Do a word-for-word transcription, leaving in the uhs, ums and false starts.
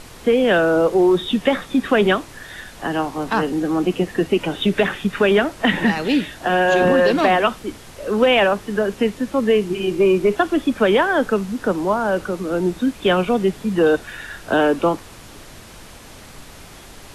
c'est euh, aux super citoyens. Alors, vous ah. allez me demander qu'est-ce que c'est qu'un super citoyen. Ah oui, euh, je vous le demande. Ben alors, c'est, ouais, alors c'est, c'est, ce sont des, des, des, des simples citoyens, comme vous, comme moi, comme nous tous, qui un jour décident euh, d'en